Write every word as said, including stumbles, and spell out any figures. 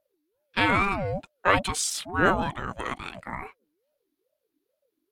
And I just swirl under that anger.